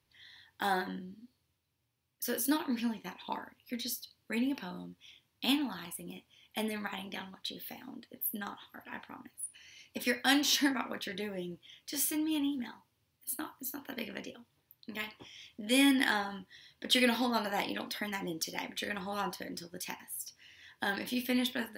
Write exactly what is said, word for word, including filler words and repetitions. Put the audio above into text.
Um, so it's not really that hard. You're just reading a poem, analyzing it, and then writing down what you found. It's not hard, I promise. If you're unsure about what you're doing, just send me an email. It's not, it's not that big of a deal, okay? Then, um, but you're going to hold on to that. You don't turn that in today, but you're going to hold on to it until the test. Um, if you finish both